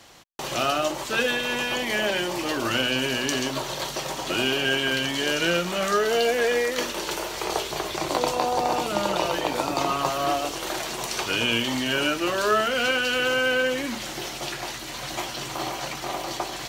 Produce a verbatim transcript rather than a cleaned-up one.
I'm singing in the rain, singing in the rain, la-da-da-da, singing in the rain.